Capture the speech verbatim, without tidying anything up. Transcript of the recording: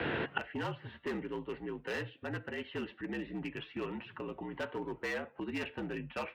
A finals de setembre del dos mil tres van aparèixer les primeres indicacions que la Comunitat Europea podria estandarditzar els